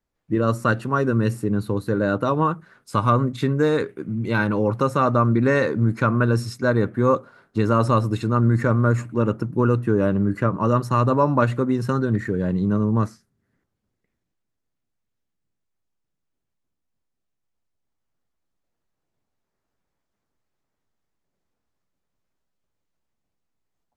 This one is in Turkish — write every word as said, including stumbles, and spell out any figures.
Biraz saçmaydı Messi'nin sosyal hayatı ama sahanın içinde yani orta sahadan bile mükemmel asistler yapıyor. Ceza sahası dışından mükemmel şutlar atıp gol atıyor yani mükemmel. Adam sahada bambaşka bir insana dönüşüyor yani inanılmaz.